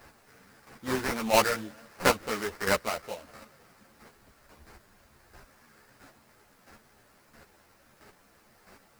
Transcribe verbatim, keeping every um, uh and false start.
using a modern self-service data platform.